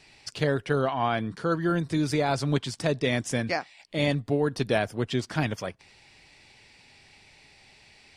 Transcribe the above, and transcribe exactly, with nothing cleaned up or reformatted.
character on Curb Your Enthusiasm, which is Ted Danson, yeah. and Bored to Death, which is kind of like